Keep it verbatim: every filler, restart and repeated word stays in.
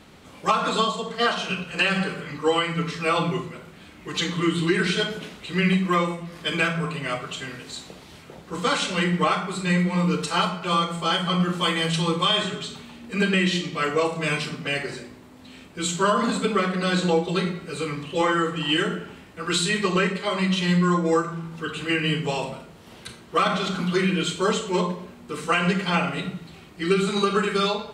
Rock is also passionate and active in growing the Trinell movement, which includes leadership, community growth, and networking opportunities. Professionally, Rock was named one of the top dog five hundred financial advisors in the nation by Wealth Management magazine. His firm has been recognized locally as an Employer of the Year and received the Lake County Chamber Award for community involvement. Rock just completed his first book, The Friend Economy. He lives in Libertyville